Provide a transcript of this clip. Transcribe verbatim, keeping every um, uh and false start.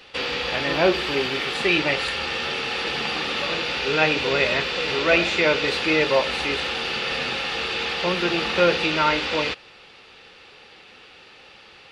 and then hopefully you can see this label here. The ratio of this gearbox is one hundred thirty-nine point